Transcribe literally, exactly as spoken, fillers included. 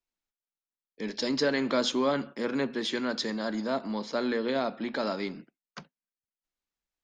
Ertzaintzaren kasuan erne presionatzen ari da mozal legea aplika dadin.